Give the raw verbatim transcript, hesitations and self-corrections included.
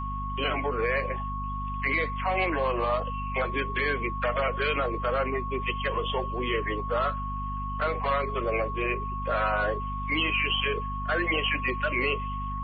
Number 이게 창문으로 먼저 대기 따라 되는 사람이 지켜서 소부예니까 한 관점은 이제 아 미슈스 아니 미슈지 담미